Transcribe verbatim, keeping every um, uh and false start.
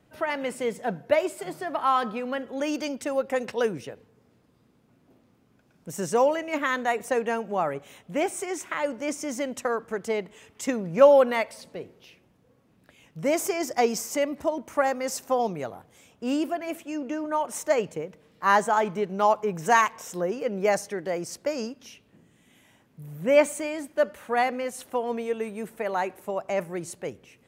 Premises a basis of argument leading to a conclusion. This is all in your handout, so don't worry. This is how this is interpreted to your next speech. This is a simple premise formula. Even if you do not state it, as I did not exactly in yesterday's speech, this is the premise formula you fill out for every speech.